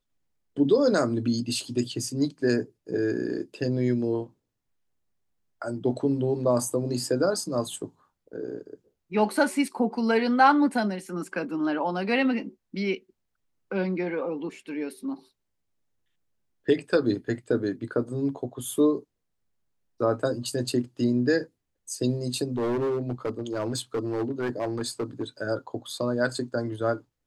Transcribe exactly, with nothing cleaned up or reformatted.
Bu da önemli bir ilişkide kesinlikle e, ten uyumu. Yani dokunduğunda aslında bunu hissedersin az çok. E, Yoksa siz kokularından mı tanırsınız kadınları? Ona göre mi bir öngörü oluşturuyorsunuz? Pek tabii, pek tabii. Bir kadının kokusu zaten içine çektiğinde senin için doğru mu kadın, yanlış bir kadın olduğu direkt anlaşılabilir. Eğer kokusu sana gerçekten güzel